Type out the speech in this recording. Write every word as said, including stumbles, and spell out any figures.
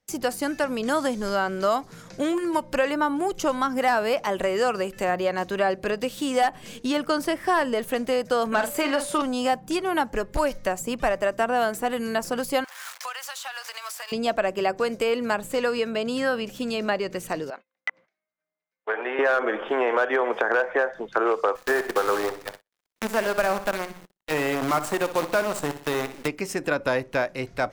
La situación terminó desnudando un problema mucho más grave alrededor de esta área natural protegida, y el concejal del Frente de Todos, Marcelo Zúñiga, tiene una propuesta, ¿sí?, para tratar de avanzar en una solución. Por eso ya lo tenemos en línea para que la cuente él. Marcelo, bienvenido. Virginia y Mario te saludan. Buen día, Virginia y Mario, muchas gracias. Un saludo para ustedes y para la audiencia. Un saludo para vos también. Eh, Marcelo, contanos este, de qué se trata esta, esta